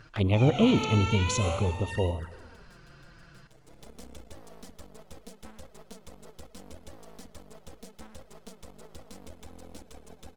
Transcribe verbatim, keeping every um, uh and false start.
I never ate anything so good before.